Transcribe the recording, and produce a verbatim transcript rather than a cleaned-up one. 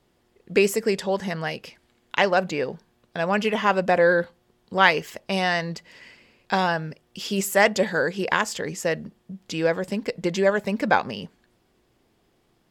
basically told him, like, I loved you and I wanted you to have a better life. And um, he said to her, he asked her, he said, do you ever think, did you ever think about me?